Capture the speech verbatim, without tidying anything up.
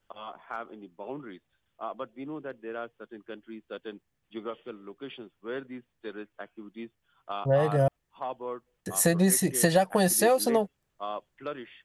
uh, have any boundaries. Uh, but we know that there are certain countries, certain geographical locations where these terrorist activities uh, are harbored. Você disse, você já conheceu ou você não? Uh, flourish